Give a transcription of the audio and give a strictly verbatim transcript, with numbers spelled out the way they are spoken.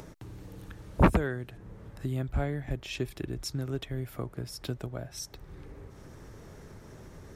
Third, the Empire had shifted its military focus to the west.